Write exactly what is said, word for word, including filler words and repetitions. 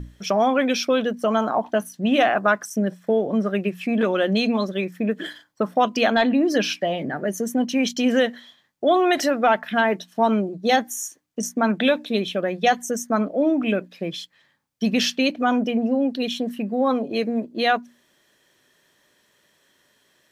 Genre geschuldet, sondern auch, dass wir Erwachsene vor unsere Gefühle oder neben unsere Gefühle sofort die Analyse stellen. Aber es ist natürlich diese Unmittelbarkeit von jetzt ist man glücklich oder jetzt ist man unglücklich. Die gesteht man den jugendlichen Figuren eben eher